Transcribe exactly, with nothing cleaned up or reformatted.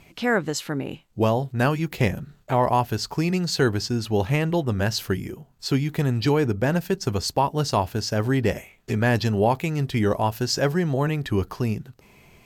care of this for me. Well, now you can. Our office cleaning services will handle the mess for you, so you can enjoy the benefits of a spotless office every day. Imagine walking into your office every morning to a clean,